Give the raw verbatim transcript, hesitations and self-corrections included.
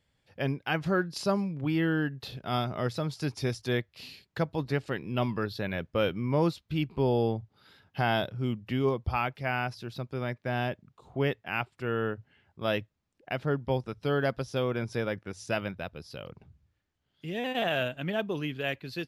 And I've heard some weird uh, or some statistic, a couple different numbers in it, but most people ha- who do a podcast or something like that quit after, like, I've heard both the third episode and say like the seventh episode. Yeah, I mean, I believe that because it